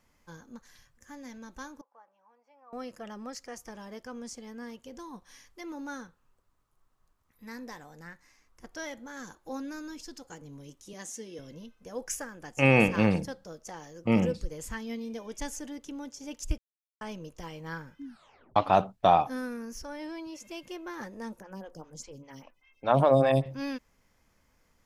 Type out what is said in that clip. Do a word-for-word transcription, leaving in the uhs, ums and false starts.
あ、まあ、かんない。まあ、バンコクは日本人が多いから、もしかしたらあれかもしれないけど、でもまあ、なんだろうな。例えば、女の人とかにも行きやすいように。で、奥さんたちがさ、うんうん、ちょっと、じゃあ、グループでさん、よにんでお茶する気持ちで来てくださいみたいな。わかった。うん、そういう風にしていけば、なんかなるかもしれない。なるほどね。うん。